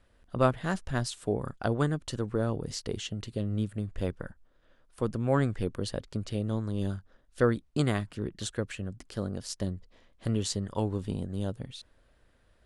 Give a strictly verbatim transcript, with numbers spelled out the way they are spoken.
About half past four, I went up to the railway station to get an evening paper, for the morning papers had contained only a very inaccurate description of the killing of Stent, Henderson, Ogilvy, and the others.